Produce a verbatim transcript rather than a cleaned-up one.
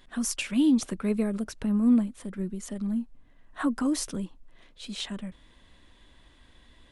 How strange the graveyard looks by moonlight, said Ruby suddenly. How ghostly. She shuddered.